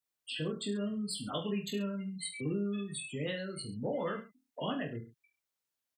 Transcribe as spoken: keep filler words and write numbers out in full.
show tunes, novelty tunes, blues, jazz, and more on every